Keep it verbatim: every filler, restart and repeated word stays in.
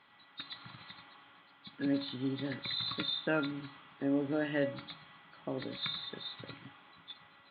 And actually that's system, and we'll go ahead and call this system.